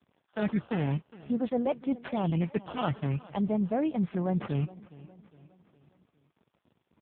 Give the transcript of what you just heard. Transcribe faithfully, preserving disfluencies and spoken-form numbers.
thirty-four. He was elected chairman of the party and then very influential.